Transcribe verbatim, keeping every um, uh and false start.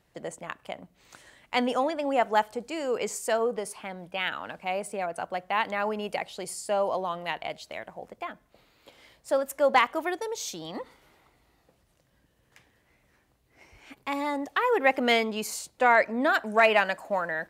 to this napkin. And the only thing we have left to do is sew this hem down, okay? See how it's up like that? Now we need to actually sew along that edge there to hold it down. So let's go back over to the machine. And I would recommend you start not right on a corner.